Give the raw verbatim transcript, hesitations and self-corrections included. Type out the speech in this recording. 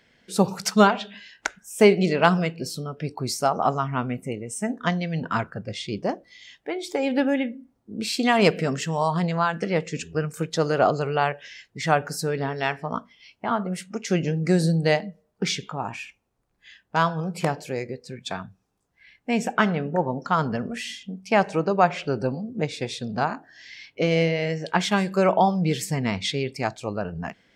soktular. Sevgili rahmetli Suna Pekuysal, Allah rahmet eylesin, annemin arkadaşıydı. Ben işte evde böyle bir şeyler yapıyormuşum. O hani vardır ya, çocukların fırçaları alırlar, bir şarkı söylerler falan. Ya demiş, bu çocuğun gözünde ışık var. Ben bunu tiyatroya götüreceğim. Neyse, annem babamı kandırmış. Tiyatroda başladım beş yaşında. Ee, aşağı yukarı on bir sene şehir tiyatrolarında.